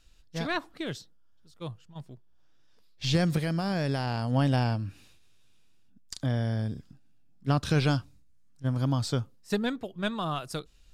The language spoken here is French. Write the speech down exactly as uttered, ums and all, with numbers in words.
Yeah. Je suis who cares? Let's go, je m'en fous. J'aime vraiment la, ouais, la, euh, l'entre-gens. J'aime vraiment ça. C'est même pour, même en,